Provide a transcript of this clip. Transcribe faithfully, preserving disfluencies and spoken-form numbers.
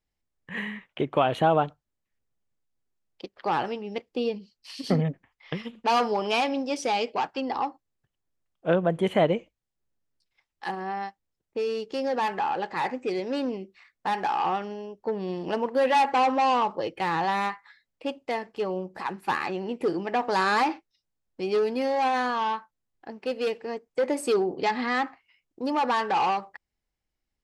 Kết quả sao bạn? Kết quả là mình bị mất tiền. Bạn muốn nghe mình chia sẻ cái quá trình đó? Ờ bạn chia sẻ đi. À, thì cái người bạn đó là khá thân thiết với mình. Bạn đó cũng là một người rất là tò mò, với cả là thích à, kiểu khám phá những cái thứ mà độc lạ ấy. Ví dụ như à, cái việc à, chơi tài xỉu chẳng hạn. Nhưng mà bạn đó